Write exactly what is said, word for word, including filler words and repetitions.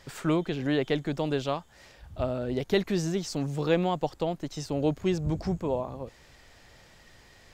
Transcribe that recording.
Flow, que j'ai lu il y a quelques temps déjà. Euh, il y a quelques idées qui sont vraiment importantes et qui sont reprises beaucoup par,